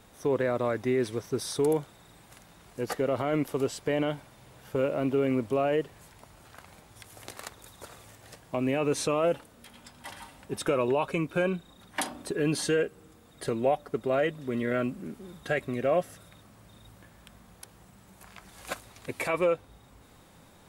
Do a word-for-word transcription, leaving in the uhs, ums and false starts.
thought out ideas with this saw. It's got a home for the spanner for undoing the blade. On the other side, it's got a locking pin to insert to lock the blade when you're un taking it off. A cover